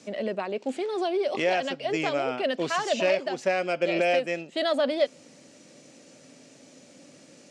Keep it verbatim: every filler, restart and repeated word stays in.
ينقلب عليك. وفي نظريه اخرى انك انت ممكن تحارب هيدا الشيخ اسامه بن لادن. في نظريه